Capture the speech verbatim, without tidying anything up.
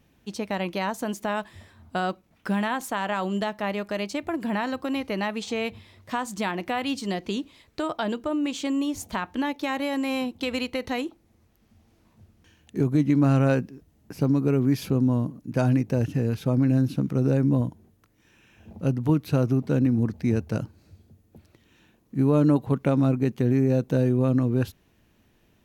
છે, કારણ કે આ સંસ્થા ઘણા સારા ઉમદા કાર્યો કરે છે, પણ ઘણા લોકોને તેના વિશે ખાસ જાણકારી જ નથી. તો અનુપમ મિશનની સ્થાપના ક્યારે અને કેવી રીતે થઈ? યોગીજી મહારાજ સમગ્ર વિશ્વમાં જાણીતા છે. સ્વામિનારાયણ સંપ્રદાયમાં અદ્ભુત સાધુતાની મૂર્તિ હતા. યુવાનો ખોટા માર્ગે ચડી રહ્યા હતા, યુવાનો વ્યસ્ત